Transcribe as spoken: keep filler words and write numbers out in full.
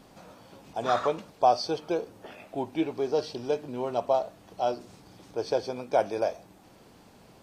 आणि आपण पासष्ट कोटी रुपयाचा शिल्लक निव्वळ नफा आज प्रशासनानं काढलेला आहे.